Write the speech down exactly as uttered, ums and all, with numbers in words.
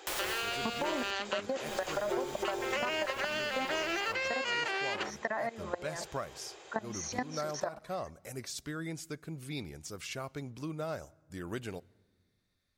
Best price. Go to Blue Nile dot com and experience the convenience of shopping Blue Nile, the original.